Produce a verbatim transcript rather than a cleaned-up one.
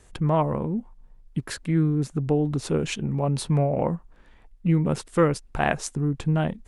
Tomorrow, excuse the bold assertion once more, you must first pass through tonight.